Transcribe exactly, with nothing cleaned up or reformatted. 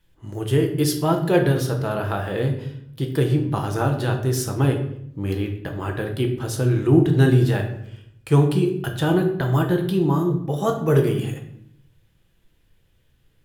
मुझे इस बात का डर सता रहा है कि कहीं बाजार जाते समय मेरी टमाटर की फसल लूट न ली जाए, क्योंकि अचानक टमाटर की मांग बहुत बढ़ गई है।